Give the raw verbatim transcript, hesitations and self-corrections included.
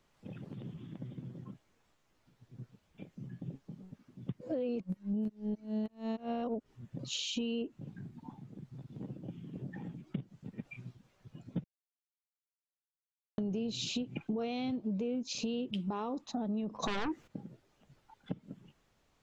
she did she when did she bought a new car?